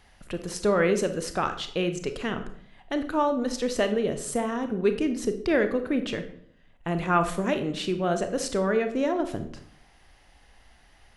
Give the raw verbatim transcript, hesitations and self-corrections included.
after the stories of the Scotch aides-de-camp, and called Mister Sedley a sad, wicked, satirical creature, and how frightened she was at the story of the elephant.